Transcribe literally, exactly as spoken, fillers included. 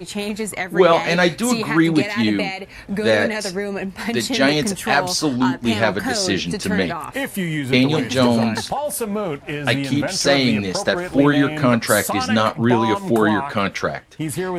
changes every well, day. Well, and I do so agree you with you bed, go that to another room and punch the Giants the control, absolutely uh, have a decision to, to make. If you use Daniel Jones, is I keep saying this, that four-year contract is not really a four-year contract. He's here with